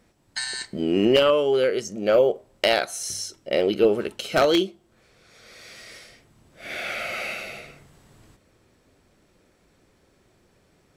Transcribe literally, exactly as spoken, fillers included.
No, there is no S. And we go over to Kelly.